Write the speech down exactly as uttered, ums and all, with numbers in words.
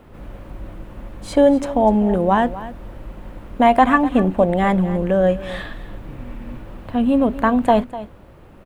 ชื่นชมหรือว่าแม้กระทั่งเห็นผลงานของหนูเลยทั้งที่หนูตั้งใจ